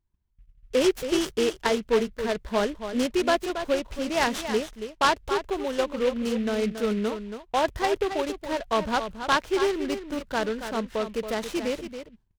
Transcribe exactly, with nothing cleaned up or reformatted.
H P A I পরীক্ষার ফল নেতিবাচক হয়ে ফিরে আসলে পার্থক্যমূলক রোগ নির্ণয়ের জন্য অর্থায়িত পরীক্ষার অভাব পাখিদের মৃত্যুর কারণ সম্পর্কে চাষিদের